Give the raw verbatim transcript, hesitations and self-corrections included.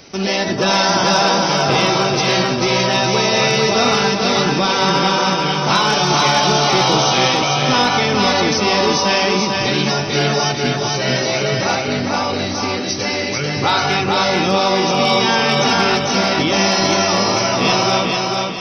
Rock and roll, always be